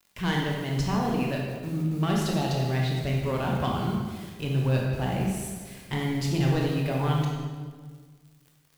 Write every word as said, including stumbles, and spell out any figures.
kind of mentality that most of our generation's been brought up on in the workplace. And, you know, whether you go on